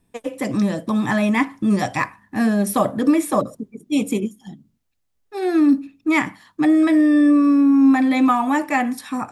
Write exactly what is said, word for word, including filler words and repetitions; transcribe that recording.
เล็กจากเหงือกตรงอะไรนะเหงือกอ่ะเออสดหรือไม่สดสีสีสีสดอืมเนี่ยมันมันมันเลยมองว่าการ